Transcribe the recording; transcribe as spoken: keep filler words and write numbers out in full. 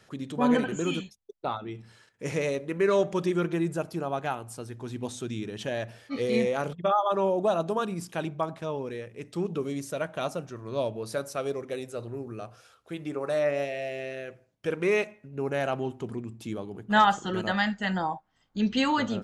Quindi tu Quando magari lo nemmeno te lo si... aspettavi, e nemmeno potevi organizzarti una vacanza, se così posso dire. Cioè, Sì, eh, sì. arrivavano, guarda, domani scali Banca Ore e tu dovevi stare a casa il giorno dopo, senza aver organizzato nulla. Quindi non è... Per me non era molto produttiva come No, cosa, non era... assolutamente no. In più, non era- tipo,